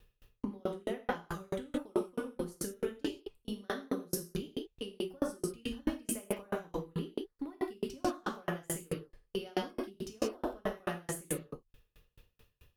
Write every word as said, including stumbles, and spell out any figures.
Modular পাকঘৰটোৰ সৰু সৰু বস্তুৰ প্ৰতি ইমান মনোযোগ দি এনেকুৱা জটিলভাৱে ডিজাইন কৰা হ'ব বুলি মই কেতিয়াও আশা কৰা নাছিলোঁ। এয়া মই কেতিয়াও কল্পনা কৰা নাছিলোঁ।